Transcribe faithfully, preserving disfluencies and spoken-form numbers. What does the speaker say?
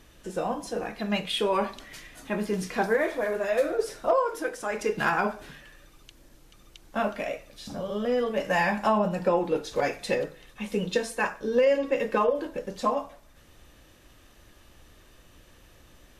this on so that I can make sure everything's covered. Where are those? Oh, I'm so excited now. Okay, just a little bit there. Oh, and the gold looks great too. I think just that little bit of gold up at the top.